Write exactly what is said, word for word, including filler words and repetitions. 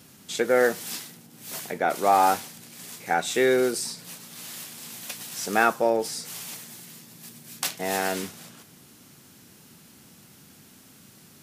sugar. I got raw cashews, some apples, and